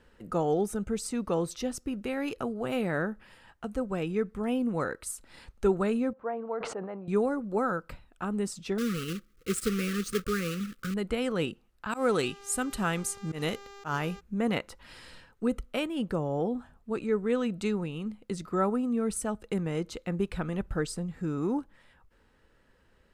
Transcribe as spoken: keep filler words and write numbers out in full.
goals and pursue goals, just be very aware of the way your brain works. The way your brain works, and then your work on this journey is to manage the brain on the daily, hourly, sometimes minute by minute. With any goal, what you're really doing is growing your self-image and becoming a person who